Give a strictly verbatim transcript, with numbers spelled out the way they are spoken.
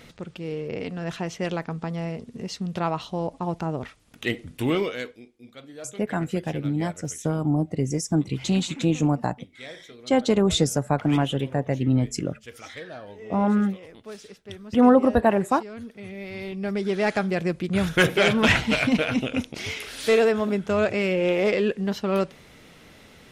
porque no deja de ser la campaña, es un trabajo agotador. Stefan, fiecare dimineață să mă trezesc între cinci și cinci jumătate, ceea ce reușesc să fac în majoritatea dimineților. Um, primul lucru pe care îl fac? No me lleve a cambiar de opinión. Pero de momento eh, no solo